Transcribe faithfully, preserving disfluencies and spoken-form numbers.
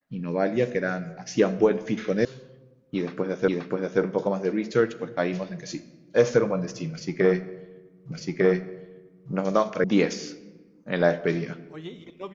y Novalia, que eran, hacían buen fit con él, y después de hacer, y después de hacer un poco más de research, pues caímos en que sí, este era un buen destino, así que, así que nos mandamos para diez en la despedida. Oye, ¿y el novio